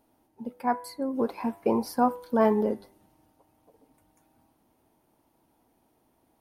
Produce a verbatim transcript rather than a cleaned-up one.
The capsule would have been soft-landed.